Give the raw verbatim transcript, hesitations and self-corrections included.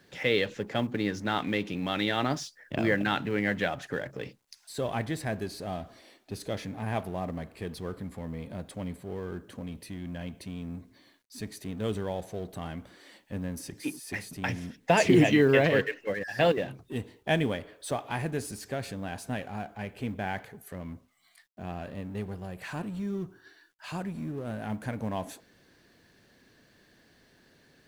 hey, if the company is not making money on us, yeah. we are not doing our jobs correctly. So I just had this uh, discussion. I have a lot of my kids working for me, uh, twenty-four, twenty-two, nineteen, sixteen. Those are all full-time. And then six, sixteen. I, I thought you had kids right. working for you. Hell yeah. Anyway, so I had this discussion last night. I, I came back from, uh, and they were like, how do you, how do you, uh, I'm kind of going off